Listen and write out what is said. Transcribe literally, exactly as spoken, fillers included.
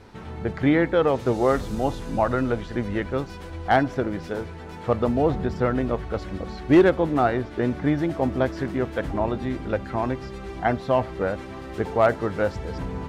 the creator of the world's most modern luxury vehicles and services for the most discerning of customers. We recognize the increasing complexity of technology, electronics, and software required to address this.